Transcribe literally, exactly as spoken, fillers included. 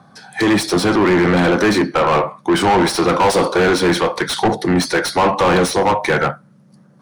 Helistas eduriivimehele teisipäeval, kui soovis teda kaasata eelseisvateks kohtumisteks Malta ja Slovakkiaga.